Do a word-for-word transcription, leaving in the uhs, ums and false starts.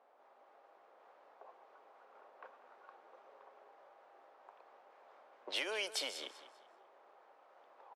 じゅういちじ。